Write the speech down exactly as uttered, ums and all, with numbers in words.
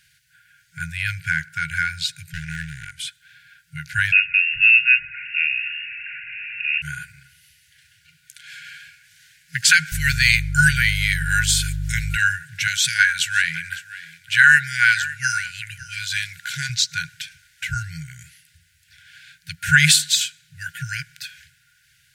and the impact that has upon our lives. We pray that. Amen. Except for the early years under Josiah's reign, Jeremiah's world was in constant turmoil. The priests were corrupt.